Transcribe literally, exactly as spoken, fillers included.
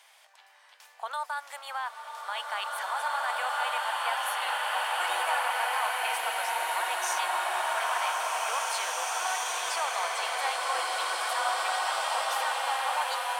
この番組は毎回さまざまな業界で活躍するトップリーダーの方をゲストとしてお招きし、これまでよんじゅうろくまんにん以上の人材教育に携わってきた青木さんと共に